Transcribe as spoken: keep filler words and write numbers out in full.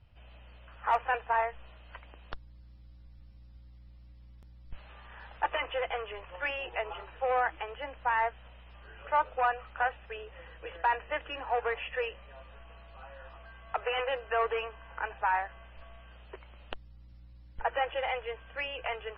House on fire. Attention engine three, engine four, engine five, truck one, car three, respond fifteen Holbrook Street, abandoned building on fire. Attention engine three, engine